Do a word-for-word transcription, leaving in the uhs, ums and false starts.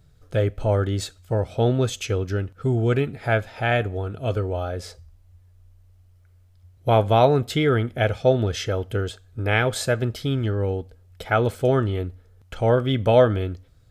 Day parties for homeless children who wouldn't have had one otherwise. While volunteering at homeless shelters, now seventeen-year-old Californian Tarvi Barman